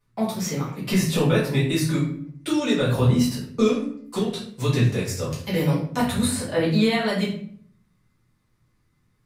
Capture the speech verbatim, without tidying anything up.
entre ses mains. Question bête, mais est-ce que tous les macronistes, eux, comptent voter le texte? Eh bien non, pas tous. Euh, hier, la députée...